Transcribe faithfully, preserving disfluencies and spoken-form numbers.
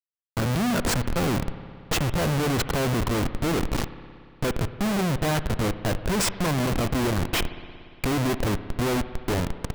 I do not suppose she had what is called a great voice, but the feeling back of it at this moment of the arch gave it a great